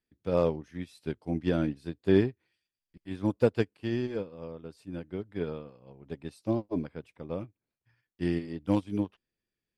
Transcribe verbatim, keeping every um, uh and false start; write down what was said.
pas au juste combien ils étaient. Ils ont attaqué euh, la synagogue euh, au Daghestan, à Makhachkala, et dans une autre